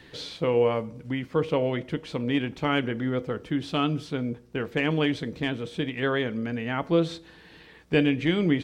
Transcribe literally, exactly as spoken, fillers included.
So uh, we, first of all, we took some needed time to be with our two sons and their families in Kansas City area and Minneapolis. Then in June, we